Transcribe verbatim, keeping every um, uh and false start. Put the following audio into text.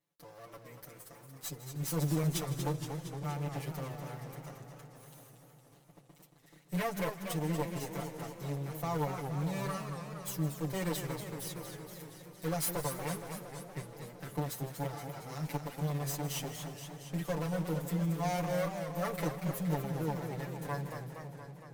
Là dentro sì, mi sto sbilanciando, ma mi è piaciuto veramente. Inoltre c'è da dire che si tratta di una favola nera sul potere e sulla situazione. E la storia, per come è strutturata, ma anche per come è messa in scena, mi ricorda molto un film noir o anche un film di horror degli anni trenta.